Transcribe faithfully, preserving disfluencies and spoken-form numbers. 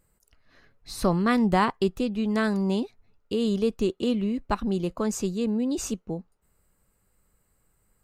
Son mandat était d'une année et il était élu parmi les conseillers municipaux.